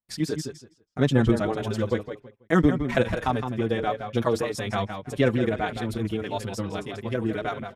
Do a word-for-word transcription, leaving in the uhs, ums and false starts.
Excuses. I mentioned Aaron Boone, so I want to mention this real quick. Aaron Boone had a, had a comment the other day about Giancarlo Stanton saying how he had a really good at bat. He was winning the game when they lost him in some of the last games. He had a really good at bat.